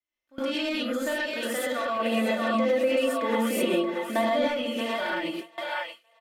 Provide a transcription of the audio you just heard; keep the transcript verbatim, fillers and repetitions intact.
പുതിയ user interface നല്ല രീതിയിൽ കാണിക്കും.